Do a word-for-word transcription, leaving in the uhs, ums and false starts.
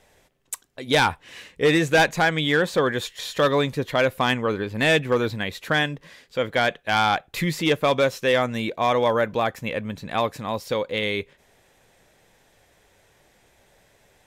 yeah, it is that time of year, so we're just struggling to try to find where there's an edge, where there's a nice trend. So I've got uh, two C F L bets today on the Ottawa Red Blacks and the Edmonton Elks, and also a